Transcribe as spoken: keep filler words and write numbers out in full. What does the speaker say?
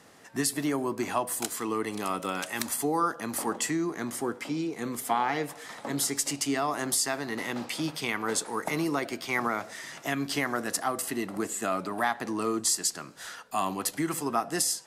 This video will be helpful for loading uh, the M four, M four two, M four P, M five, M six T T L, M seven, and M P cameras, or any Leica camera, M camera that's outfitted with uh, the rapid load system. Um, what's beautiful about this